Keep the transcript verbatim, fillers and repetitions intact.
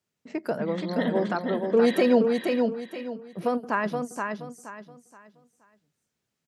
Ficando, agora vamos voltar para o item um, item um, item um. Vantagem, vantagem, vantagem, vantagem.